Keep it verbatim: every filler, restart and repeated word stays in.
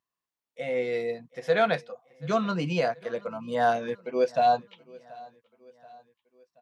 Eh, te seré honesto, yo no diría que la economía del Perú está